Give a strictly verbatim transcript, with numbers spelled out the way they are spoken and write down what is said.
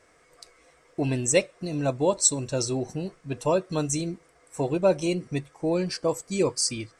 Um Insekten im Labor zu untersuchen, betäubt man sie vorübergehend mit Kohlenstoffdioxid.